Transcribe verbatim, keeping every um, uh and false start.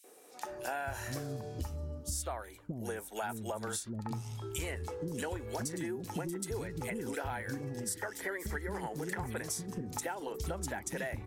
Uh, sorry, live, laugh, lovers. In knowing what to do, when to do it, and who to hire. Start caring for your home with confidence. Download Thumbstack today.